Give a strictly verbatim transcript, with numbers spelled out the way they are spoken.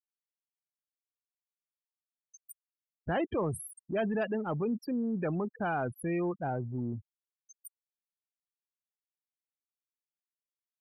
Titus ya ji daɗin abincin da muka sayo ɗazu.